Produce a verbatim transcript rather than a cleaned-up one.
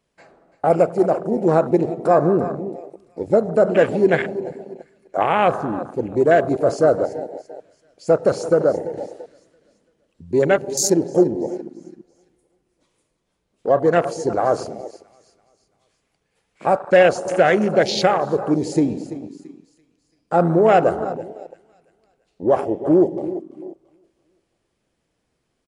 التي نقودها بالقانون ضد الذين عاثوا في البلاد فسادا ستستمر بنفس القوة وبنفس العزم حتى يستعيد الشعب التونسي أمواله وحقوقه.